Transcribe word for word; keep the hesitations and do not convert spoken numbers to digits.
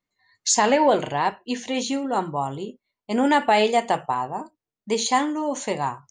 Saleu el rap i fregiu-lo amb oli en una paella tapada, deixant-lo ofegar.